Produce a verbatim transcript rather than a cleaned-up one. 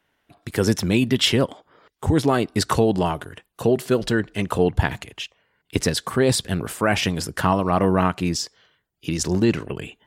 because it's made to chill. Coors Light is cold lagered, cold filtered, and cold packaged. It's as crisp and refreshing as the Colorado Rockies. It is literally